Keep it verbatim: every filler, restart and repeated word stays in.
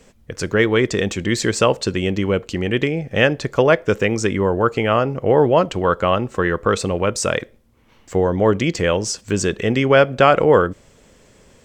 It's a great way to introduce yourself to the IndieWeb community and to collect the things that you are working on or want to work on for your personal website. For more details, visit indieweb dot org.